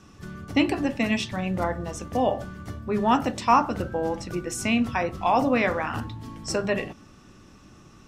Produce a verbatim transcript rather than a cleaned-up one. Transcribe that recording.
Think of the finished rain garden as a bowl. We want the top of the bowl to be the same height all the way around so that it